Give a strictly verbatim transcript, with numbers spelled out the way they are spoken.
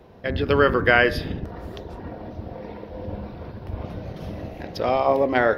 Edge of the river, guys. That's all America.